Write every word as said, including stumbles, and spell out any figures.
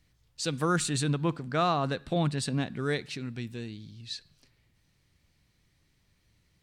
Some verses in the book of God that point us in that direction would be these.